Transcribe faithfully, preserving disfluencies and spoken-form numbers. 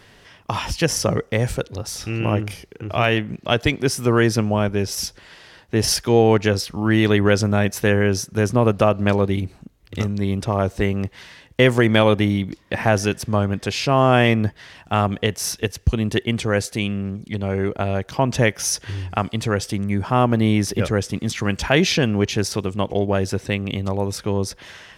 oh, it's just so effortless. Mm. Like mm-hmm. I I think this is the reason why this this score just really resonates. There is there's not a dud melody in the entire thing. Every melody has its moment to shine. Um, it's it's put into interesting, you know, uh, contexts, mm. um, interesting new harmonies, yep. interesting instrumentation, which is sort of not always a thing in a lot of scores.